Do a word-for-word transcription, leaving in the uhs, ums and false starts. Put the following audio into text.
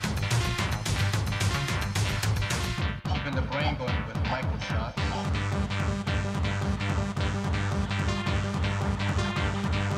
Keeping the brain going with micro shots.